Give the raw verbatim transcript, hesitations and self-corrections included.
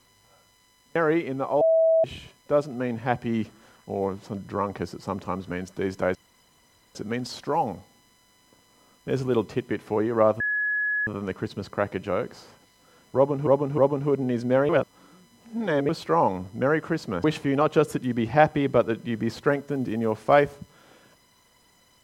Merry in the old English doesn't mean happy or sort of drunk as it sometimes means these days. It means strong. There's a little tidbit for you rather than the Christmas cracker jokes. Robin Hood, Robin Hood, Robin Hood and his merry well, name was strong. Merry Christmas. Wish for you not just that you be happy, but that you be strengthened in your faith.